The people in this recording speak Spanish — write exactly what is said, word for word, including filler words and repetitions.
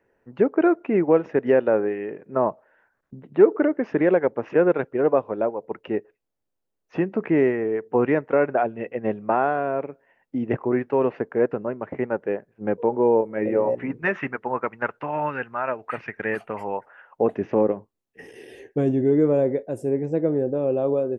Yo creo que igual sería la de... No, yo creo que sería la capacidad de respirar bajo el agua, porque siento que podría entrar al- en el mar y descubrir todos los secretos, ¿no? Imagínate, me pongo medio fitness y me pongo a caminar todo el mar a buscar secretos o, o tesoro. Bueno, yo creo que para que- hacer esa caminata bajo el agua